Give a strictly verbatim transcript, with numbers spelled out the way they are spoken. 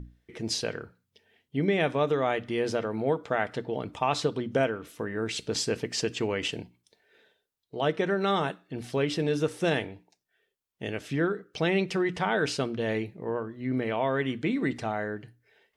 to consider. You may have other ideas that are more practical and possibly better for your specific situation. Like it or not, inflation is a thing. And if you're planning to retire someday, or you may already be retired,